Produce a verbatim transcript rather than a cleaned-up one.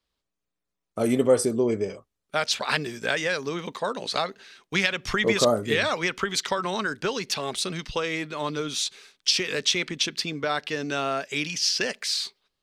Uh, University of Louisville. That's right. I knew that. Yeah, Louisville Cardinals. I, we had a previous, oh, yeah, we had a previous Cardinal owner, Billy Thompson, who played on those cha that championship team back in uh, eighty-six.